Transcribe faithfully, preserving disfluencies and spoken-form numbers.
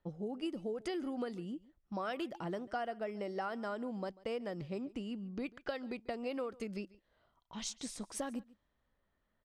ಹೋಗಿದ್ ಹೋಟೆಲ್ ರೂಮಲ್ಲಿ ಮಾಡಿದ ಅಲಂಕಾರಗಳ್ನೆಲ್ಲ ನಾನು ಮತ್ತೆ ನನ್ ಹೆಂಡ್ತಿ ಬಿಟ್ ಕಣ್ ಬಿಟ್ಟಂಗೆ ನೋಡ್ತಿದ್ವಿ. ಅಷ್ಟ್ ಸೊಗ್ಸಾಗಿತ್ತು.